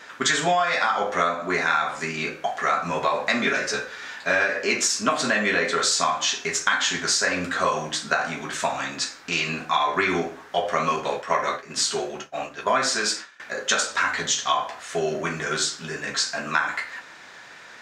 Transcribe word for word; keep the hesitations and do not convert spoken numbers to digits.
Which is why at Opera we have the Opera mobile emulator. Uh, it's not an emulator as such, it's actually the same code that you would find in our real Opera mobile product installed on devices, uh, just packaged up for Windows, Linux and Mac.